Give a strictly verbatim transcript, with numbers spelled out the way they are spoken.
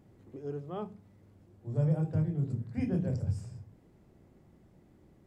Mais heureusement, vous avez entendu notre cri de détresse.